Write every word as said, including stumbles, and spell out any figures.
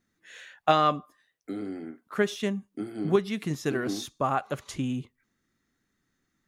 Um, mm. Christian, mm-hmm. would you consider mm-hmm. a spot of tea